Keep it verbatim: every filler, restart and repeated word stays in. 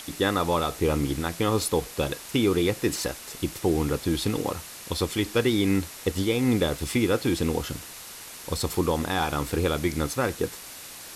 Det gärna vara att pyramiderna kunde ha stått där teoretiskt sett i tvåhundratusen år. Och så flyttade in ett gäng där för fyra tusen år sedan. Och så får de äran för hela byggnadsverket.